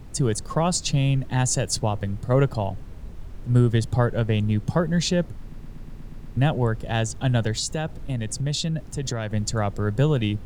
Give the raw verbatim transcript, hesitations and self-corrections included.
to its cross-chain asset swapping protocol. The move is part of a new partnership network as another step in its mission to drive interoperability